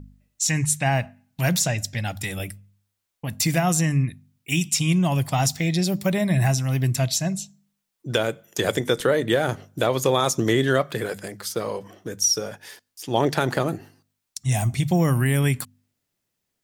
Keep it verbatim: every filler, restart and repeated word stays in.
since that website's been updated. Like what, two thousand eighteen, all the class pages were put in and it hasn't really been touched since? That, yeah, I think that's right. Yeah. That was the last major update, I think. So it's, uh, it's a long time coming. Yeah. And people were really